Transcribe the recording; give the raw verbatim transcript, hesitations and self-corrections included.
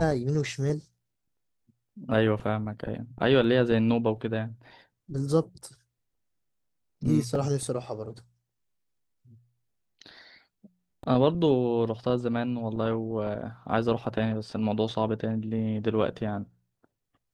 يمين وشمال. ايوه فاهمك، ايوه ايوه اللي هي زي النوبة وكده يعني. بالظبط. دي مم. صراحة نفسي اروحها برضه. انا برضو رحتها زمان والله، وعايز اروحها تاني، بس الموضوع صعب تاني لي دلوقتي يعني.